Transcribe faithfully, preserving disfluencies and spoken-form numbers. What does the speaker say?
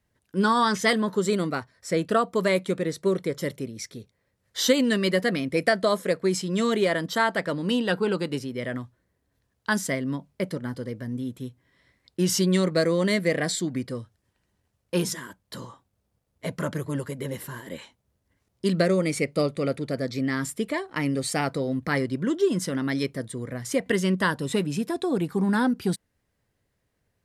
No, Anselmo, così non va. Sei troppo vecchio per esporti a certi rischi. Scendo immediatamente e tanto offri a quei signori aranciata, camomilla, quello che desiderano. Anselmo è tornato dai banditi. Il signor barone verrà subito. Esatto. È proprio quello che deve fare. Il barone si è tolto la tuta da ginnastica, ha indossato un paio di blue jeans e una maglietta azzurra. Si è presentato ai suoi visitatori con un ampio